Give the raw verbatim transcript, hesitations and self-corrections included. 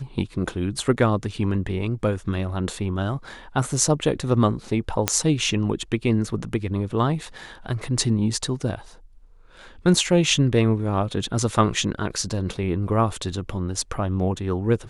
he concludes, regard the human being, both male and female, as the subject of a monthly pulsation which begins with the beginning of life and continues till death. Menstruation being regarded as a function accidentally engrafted upon this primordial rhythm.